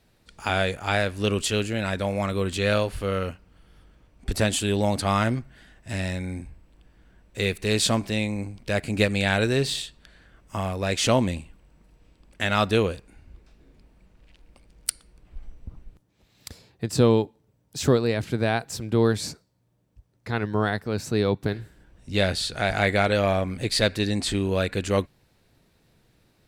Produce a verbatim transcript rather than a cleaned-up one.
I I have little children. I don't want to go to jail for potentially a long time. And if there's something that can get me out of this, uh, like, show me, and I'll do it. And so shortly after that, some doors kind of miraculously open. Yes, I, I got um, accepted into like a drug